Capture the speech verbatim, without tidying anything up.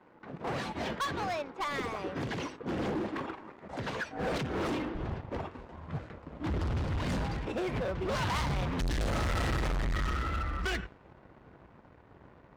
Pummeling time! This will be fun!